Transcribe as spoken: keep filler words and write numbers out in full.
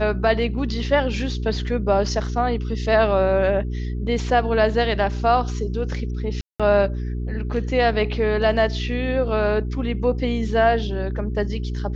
Euh, bah, les goûts diffèrent juste parce que bah, certains ils préfèrent euh, les sabres laser et la force, et d'autres ils préfèrent euh, le côté avec euh, la nature, euh, tous les beaux paysages, euh, comme tu as dit, qui te rappellent